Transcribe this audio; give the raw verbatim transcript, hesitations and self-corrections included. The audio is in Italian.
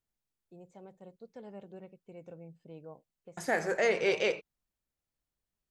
inizi a mettere tutte le verdure che ti ritrovi in frigo, che Aspetta, e, e- sanno... e-